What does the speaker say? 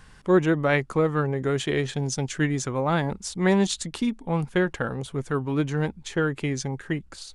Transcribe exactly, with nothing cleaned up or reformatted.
Georgia, by clever negotiations and treaties of alliance, managed to keep on fair terms with her belligerent Cherokees and Creeks.